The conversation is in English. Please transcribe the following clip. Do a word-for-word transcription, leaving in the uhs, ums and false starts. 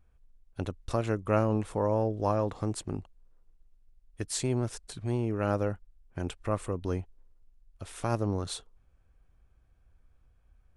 and a pleasure ground for all wild huntsmen. It seemeth to me rather, and preferably, a fathomless